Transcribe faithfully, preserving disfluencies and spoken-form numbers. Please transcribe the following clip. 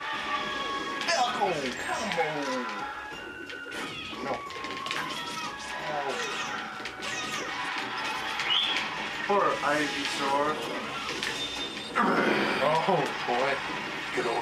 Falcon combo. No. Oh. Poor Ivysaur. Oh boy. Good old